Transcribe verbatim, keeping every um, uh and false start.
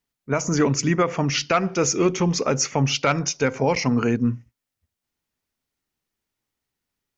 Lassen Sie uns lieber vom Stand des Irrtums als vom Stand der Forschung reden.